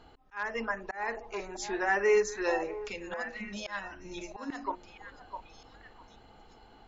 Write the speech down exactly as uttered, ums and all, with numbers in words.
a demandar en ciudades eh, que no tenían ninguna comunidad